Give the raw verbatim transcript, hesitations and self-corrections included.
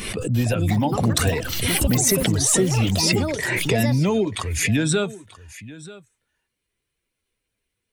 des arguments contraires. Mais c'est au seizième siècle qu'un autre philosophe